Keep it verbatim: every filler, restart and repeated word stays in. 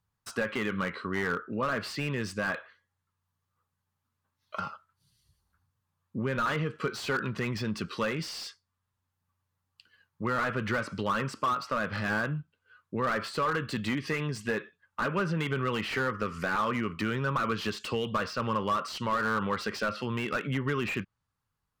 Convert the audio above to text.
decade of my career, what I've seen is that uh, when I have put certain things into place, where I've addressed blind spots that I've had, where I've started to do things that I wasn't even really sure of the value of doing them. I was just told by someone a lot smarter or more successful than me, like, you really should